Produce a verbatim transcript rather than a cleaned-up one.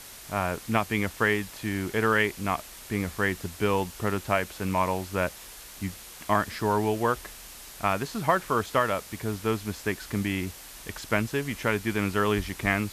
uh, not being afraid to iterate, not being afraid to build prototypes and models that you aren't sure will work. Uh, this is hard for a startup because those mistakes can be expensive. You try to do them as early as you can